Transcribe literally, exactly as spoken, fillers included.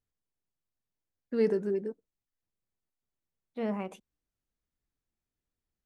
对的，对的。这个还挺。